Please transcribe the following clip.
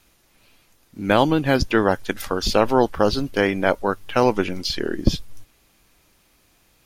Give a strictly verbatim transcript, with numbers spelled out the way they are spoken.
Melman has directed for several present-day network television series.